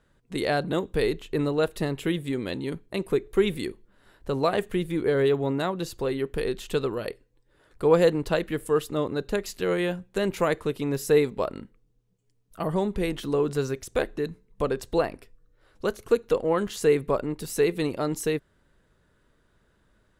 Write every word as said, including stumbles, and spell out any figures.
the Add Note page in the left-hand Tree View menu and click Preview. The live preview area will now display your page to the right. Go ahead and type your first note in the text area, then try clicking the Save button. Our home page loads as expected, but it's blank. Let's click the orange Save button to save any unsaved